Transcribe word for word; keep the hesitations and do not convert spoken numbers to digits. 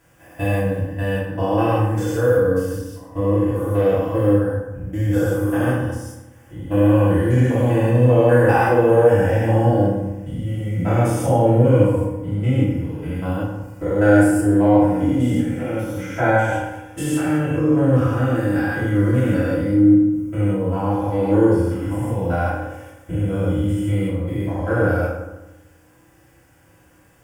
and an observer of her defense. You are at home, you are so you are less of you as you behind you really you know not always before that you know if you be heard